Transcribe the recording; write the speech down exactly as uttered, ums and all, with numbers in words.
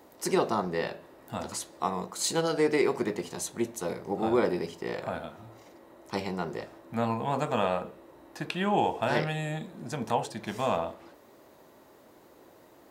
次のターンで、はい、なんかあの品田でよく出てきたスプリッツァーがごこぐらい出てきて大変なんで。なるほど、まあ、だから敵を早めに全部倒していけば、はい